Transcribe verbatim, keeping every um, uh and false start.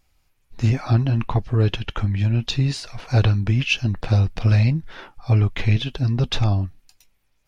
The unincorporated communities of Adam Beach and Pell Plain are located in the town.